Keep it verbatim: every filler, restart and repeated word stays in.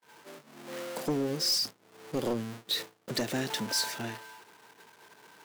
Groß, rund und erwartungsvoll.